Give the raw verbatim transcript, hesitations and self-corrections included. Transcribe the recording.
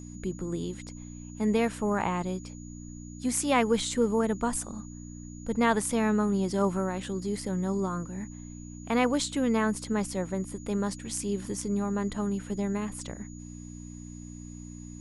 be believed, and therefore added, "You see, I wish to avoid a bustle, but now the ceremony is over I shall do so no longer, and I wish to announce to my servants that they must receive the Signor Montoni for their master."